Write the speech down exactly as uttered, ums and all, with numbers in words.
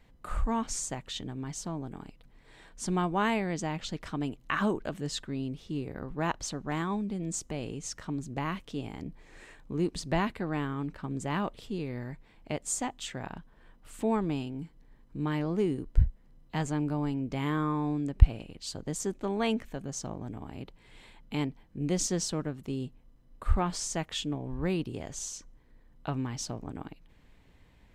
cross-section of my solenoid. So my wire is actually coming out of the screen here, wraps around in space, comes back in, loops back around, comes out here, et cetera, forming my loop as I'm going down the page. So this is the length of the solenoid, and this is sort of the cross-sectional radius of my solenoid.